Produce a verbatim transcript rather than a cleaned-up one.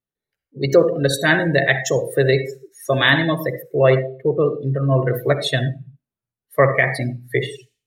Without understanding the actual physics, some animals exploit total internal reflection for catching fish.